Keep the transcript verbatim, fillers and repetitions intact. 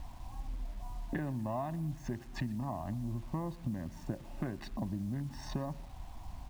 In nineteen sixty-nine, the first man set foot on the moon's surface.